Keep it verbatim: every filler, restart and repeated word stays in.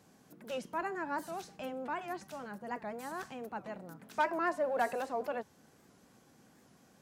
Disparan a gatos en varias zonas de la Cañada en Paterna. Pacma asegura que los autores